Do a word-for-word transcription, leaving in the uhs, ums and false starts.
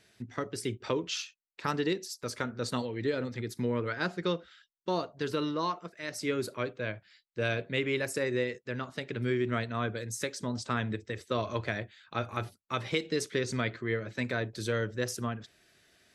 purposely poach candidates. That's kind of, that's not what we do. I don't think it's moral or ethical. But there's a lot of S E Os out there that maybe, let's say they, they're not thinking of moving right now, but in six months' time, if they've thought, okay, I, I've I've hit this place in my career, I think I deserve this amount of